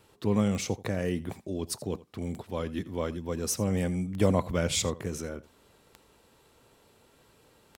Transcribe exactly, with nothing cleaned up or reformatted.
nagyon sokáig óckodtunk, vagy, vagy, vagy azt valamilyen gyanakvással kezelt.